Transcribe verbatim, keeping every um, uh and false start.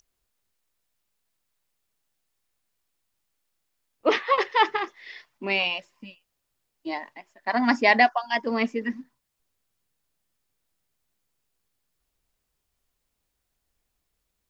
Messi. Ya, eh, sekarang masih ada apa enggak tuh Messi tuh?